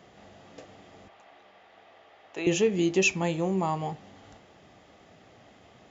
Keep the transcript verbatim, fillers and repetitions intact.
ты же видишь мою маму